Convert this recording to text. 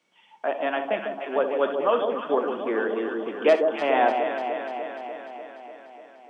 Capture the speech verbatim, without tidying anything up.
And I think what, what's most important here is to get past